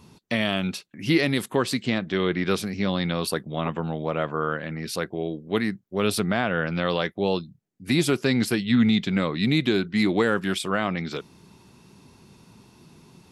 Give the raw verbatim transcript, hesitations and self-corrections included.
And he, and of course he can't do it. He doesn't, he only knows like one of them or whatever. And he's like, well, what do you, what does it matter? And they're like, well, these are things that you need to know. You need to be aware of your surroundings. At